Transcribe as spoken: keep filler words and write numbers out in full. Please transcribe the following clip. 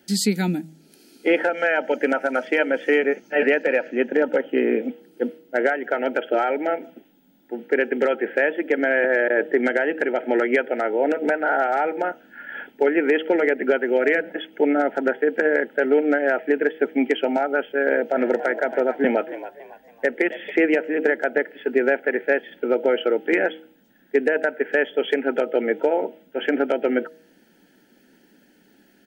Τι είχαμε. Είχαμε από την Αθανασία Μεσήρη μια ιδιαίτερη αθλήτρια που έχει μεγάλη ικανότητα στο άλμα, που πήρε την πρώτη θέση και με τη μεγαλύτερη βαθμολογία των αγώνων, με ένα άλμα πολύ δύσκολο για την κατηγορία της, που να φανταστείτε εκτελούν αθλήτρες της εθνικής ομάδας σε πανευρωπαϊκά πρωταθλήματα. Επίσης η ίδια αθλήτρια κατέκτησε τη δεύτερη θέση στη δοκό ισορροπίας, την τέταρτη θέση στο σύνθετο ατομικό, το σύνθετο ατομικό